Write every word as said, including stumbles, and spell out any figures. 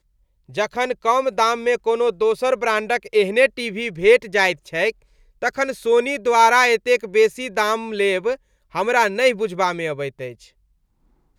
जखन कम दाममे कोनो दोसर ब्रांडक एहने टीवी भेटि जायत छैक तखन सोनी द्वारा एतेक बेसी दाम लेब हमरा नहि बुझबामे अबैत अछि।